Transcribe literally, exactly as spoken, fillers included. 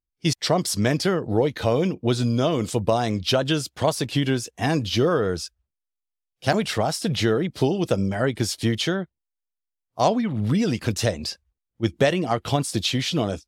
His Trump's mentor, Roy Cohn, was known for buying judges, prosecutors, and jurors. Can we trust a jury pool with America's future? Are we really content with betting our Constitution on a